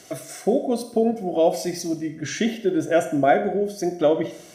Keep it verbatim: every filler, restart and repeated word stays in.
Fokuspunkt, worauf sich so die Geschichte des ersten Mai beruft, sind, glaube ich,